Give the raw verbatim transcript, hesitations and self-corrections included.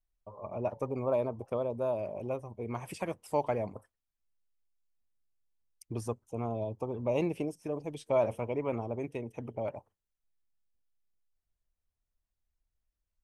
آه، لا طاجن ورق عنب بالكوارع ده لا تف- ما فيش حاجه تتفوق عليه عامه. بالظبط. انا طاجن، مع ان في ناس كتير ما بتحبش كوارع، فغالبا على بنتي يعني بتحب كوارع.